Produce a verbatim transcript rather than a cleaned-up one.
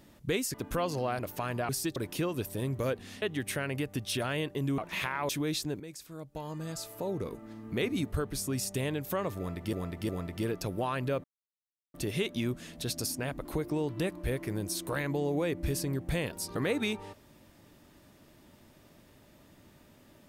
Basically, the puzzle I had to find out how to kill the thing, but instead you're trying to get the giant into a how situation that makes for a bomb-ass photo. Maybe you purposely stand in front of one to get one to get one to get it to wind up to hit you, just to snap a quick little dick pic and then scramble away, pissing your pants. Or maybe